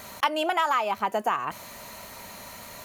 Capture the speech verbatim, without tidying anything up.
อันนี้มันอะไรอะคะจ๊ะจ๋า